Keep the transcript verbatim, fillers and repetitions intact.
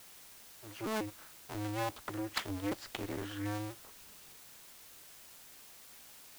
Джой, у меня отключен детский режим.